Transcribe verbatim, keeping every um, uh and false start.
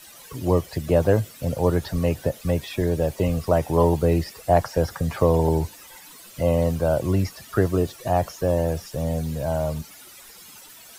work together in order to make that make sure that things like role-based access control and uh, least privileged access and um,